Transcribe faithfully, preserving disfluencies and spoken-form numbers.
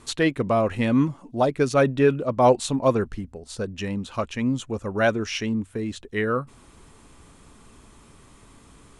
mistake about him, like as I did about some other people," said James Hutchings with a rather shamefaced air.